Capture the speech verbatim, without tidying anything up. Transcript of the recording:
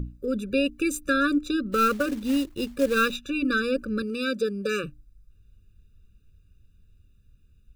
Uzbekistan च बाबर गी इक राश्ट्री नायक मन्नेआ जंदा ऐ।